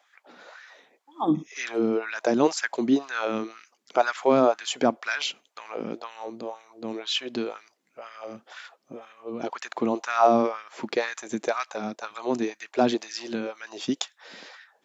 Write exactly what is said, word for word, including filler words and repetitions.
Et le- la Thaïlande, ça combine euh, à la fois de superbes plages dans le, dans, dans, dans le sud, euh, euh, à côté de Koh Lanta, euh, Phuket, et cetera. Tu as, vraiment des, des plages et des îles euh, magnifiques.